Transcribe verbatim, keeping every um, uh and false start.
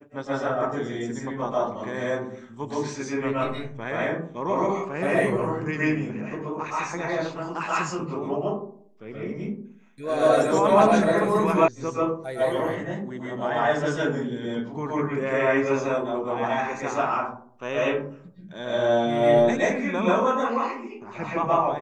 مثلا باتل سينما بتاعت اركان، فوكس سينما، فاهم؟ بروح فاهم بريميوم، يعني اطلب احسن حاجه عشان اخد احسن تجربه، فاهمني؟ آه، بس طبعا ما مش هيكون في واحد بالظبط. ايوه ايوه. بروح هناك ويبقى معايا مثلا البوب كورن بتاعي مثلا، او يبقى معايا حاجه ساقعه، فاهم؟ آه امم. لكن لو انا لوحدي احب اقعد بقى